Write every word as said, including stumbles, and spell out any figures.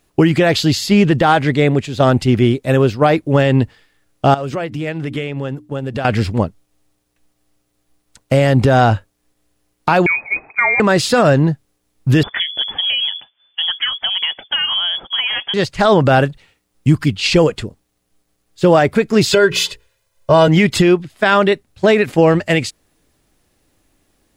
where you could actually see the Dodger game, which was on T V, and it was right when uh, it was right at the end of the game when when the Dodgers won. And uh, I was to my son this just tell him about it. You could show it to him. So I quickly searched on YouTube, found it, played it for him, and. Ex-